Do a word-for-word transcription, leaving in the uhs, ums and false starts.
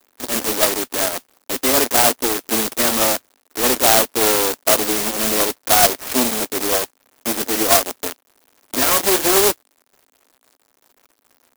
and to write it down. Like, the other guy for doing camera, the other guy for probably one of the other guys shooting the video, he's a videographer. Now what we'll do